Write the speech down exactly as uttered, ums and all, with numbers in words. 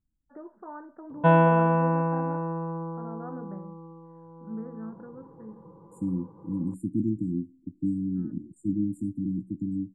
Tem um sono, então duas horas eu já tava falando, ó, meu bem, um beijão pra você. Sim, eu super entendo, porque seria um certo momento que eu também